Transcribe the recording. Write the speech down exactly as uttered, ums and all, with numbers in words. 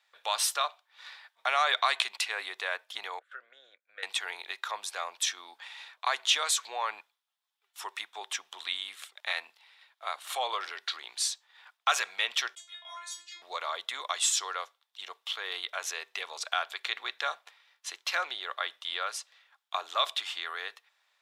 bus stop. And I, I can tell you that, you know, for me, mentoring, it comes down to, I just want for people to believe and uh, follow their dreams. As a mentor, to be honest with you, what I do, I sort of, you know, play as a devil's advocate with that. Say, tell me your ideas. I love to hear it.